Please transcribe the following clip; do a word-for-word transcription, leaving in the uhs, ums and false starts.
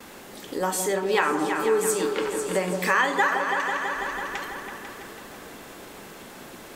La serviamo così ben calda.